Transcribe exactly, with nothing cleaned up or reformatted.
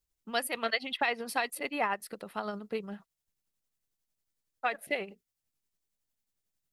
Uma semana a gente faz um só de seriados que eu tô falando, prima. Pode ser.